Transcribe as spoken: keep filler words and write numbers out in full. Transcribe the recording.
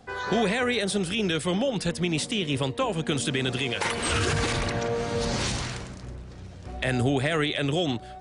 Hoe Harry en zijn vrienden vermomd het ministerie van Toverkunsten binnendringen. En hoe Harry en Ron